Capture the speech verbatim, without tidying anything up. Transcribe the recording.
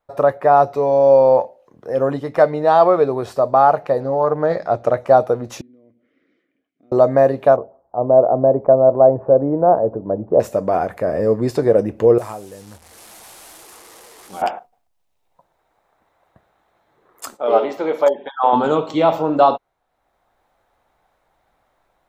attraccato, ero lì che camminavo e vedo questa barca enorme attraccata vicino all'American Amer- American Airlines Arena e ho detto, ma di chi è sta barca? E ho visto che era di Paul Allen. Eh, Allora, E visto che fai il fenomeno, chi ha fondato